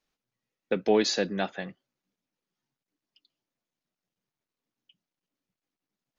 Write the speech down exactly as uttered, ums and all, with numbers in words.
The boy said nothing.